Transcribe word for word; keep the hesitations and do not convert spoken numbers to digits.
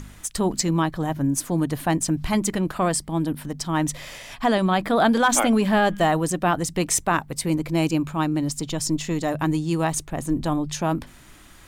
Let's talk to Michael Evans, former Defence and Pentagon correspondent for The Times. Hello, Michael. And the last Hi. thing we heard there was about this big spat between the Canadian Prime Minister Justin Trudeau and the U S President Donald Trump.